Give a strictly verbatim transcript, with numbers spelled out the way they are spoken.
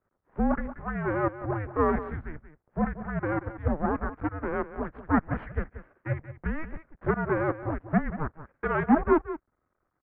forty-three and a half points, uh, excuse me, forty-three and a half in the over-under, ten and a half points spread. Michigan, a big ten and a half point favorite. And I know that